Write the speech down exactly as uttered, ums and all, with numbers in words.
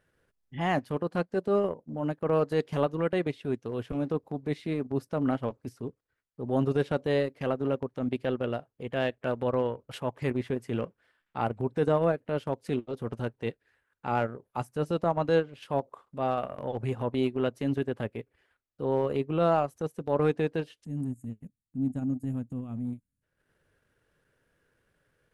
হ্যাঁ, ছোট থাকতে তো মনে করো যে খেলাধুলাটাই বেশি হইতো। ওই সময় তো খুব বেশি বুঝতাম না সবকিছু। তো বন্ধুদের সাথে খেলাধুলা করতাম বিকাল বেলা, এটা একটা বড় শখের বিষয় ছিল। আর ঘুরতে যাওয়াও একটা শখ ছিল ছোট থাকতে। আর আস্তে আস্তে তো আমাদের শখ বা হবি হবি এগুলা চেঞ্জ হইতে থাকে। তো এগুলা আস্তে আস্তে বড় হইতে হইতে চেঞ্জ হয়েছে। তুমি জানো যে হয়তো আমি